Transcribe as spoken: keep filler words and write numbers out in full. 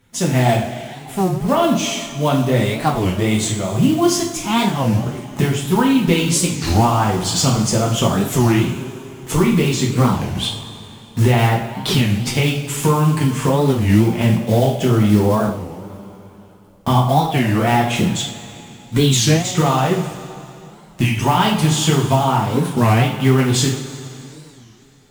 had for brunch one day, a couple of days ago. He was a tad hungry. There's three basic drives, someone said, I'm sorry, three. Three basic drives that can take firm control of you and alter your, uh, alter your actions. The sex drive, the drive to survive, right? You're in a situation.